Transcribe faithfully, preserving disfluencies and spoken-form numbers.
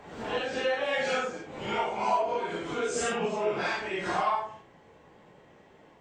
Yes, it makes us, you know, all the symbols on the back of the car.